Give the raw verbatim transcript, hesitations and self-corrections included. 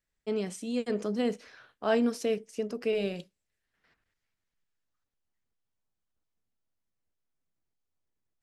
y así, entonces, ay, no sé, siento que,